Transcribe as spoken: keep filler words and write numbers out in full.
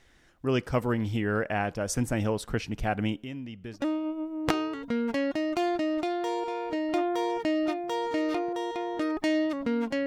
really covering here at uh, Cincinnati Hills Christian Academy in the business.